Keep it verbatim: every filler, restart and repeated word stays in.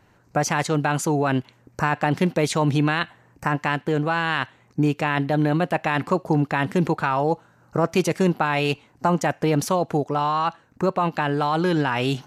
ประชาชนบางส่วนพากันขึ้นไปชมหิมะทางการเตือนว่ามีการดำเนินมาตรการควบคุมการขึ้นภูเขารถที่จะขึ้นไปต้องจัดเตรียมโซ่ผูกล้อเพื่อป้องกันล้อลื่นไหล